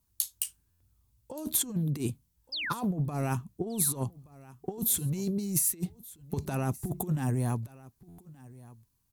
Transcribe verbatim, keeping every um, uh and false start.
Otu nde amụbara ụzọ otu n'ime ise pụtara puku narị abụọ.